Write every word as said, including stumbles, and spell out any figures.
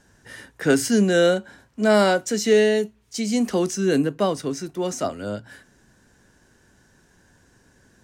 可是呢，那这些基金投资人的报酬是多少呢？